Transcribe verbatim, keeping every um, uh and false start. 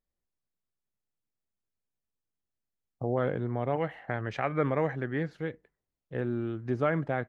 هو المراوح مش عدد المراوح اللي بيفرق، الديزاين بتاع